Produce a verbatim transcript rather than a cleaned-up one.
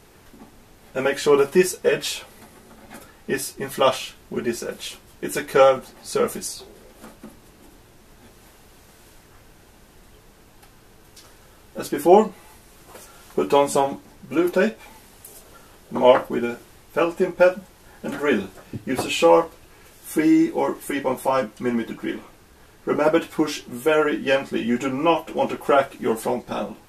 And make sure that this edge is in flush with this edge. It's a curved surface. As before, put on some blue tape, mark with a felting pen and drill. Use a sharp three or three point five millimeter drill. Remember to push very gently. You do not want to crack your front panel.